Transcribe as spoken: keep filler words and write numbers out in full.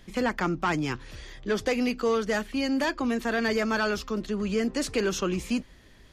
Dice la campaña. Los técnicos de Hacienda comenzarán a llamar a los contribuyentes que lo soliciten